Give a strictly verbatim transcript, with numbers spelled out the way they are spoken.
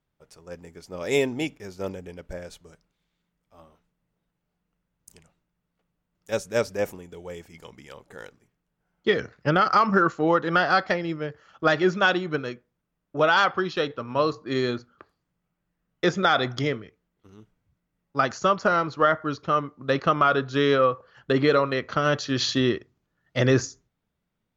but to let niggas know. And Meek has done that in the past, but um, you know, that's that's definitely the wave he gonna be on currently. Yeah, and I, I'm here for it, and I, I can't even like it's not even a. What I appreciate the most is it's not a gimmick. Mm-hmm. Like sometimes rappers come, they come out of jail, they get on their conscious shit, and it's